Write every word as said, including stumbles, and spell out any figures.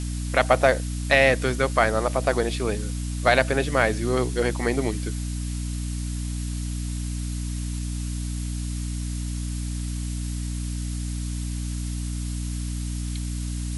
Pra Pata... É, Torres del Paine, lá na Patagônia chilena. Vale a pena demais, viu? Eu, eu recomendo muito.